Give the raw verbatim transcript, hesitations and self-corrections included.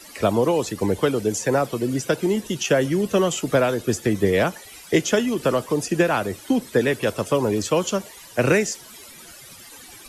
clamorosi come quello del Senato degli Stati Uniti ci aiutano a superare questa idea e ci aiutano a considerare tutte le piattaforme dei social res-